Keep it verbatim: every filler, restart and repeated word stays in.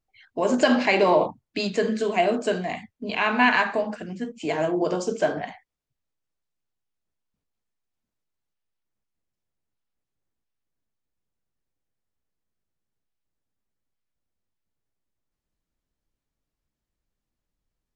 我是正牌的哦，比珍珠还要真哎。你阿妈阿公可能是假的，我都是真的。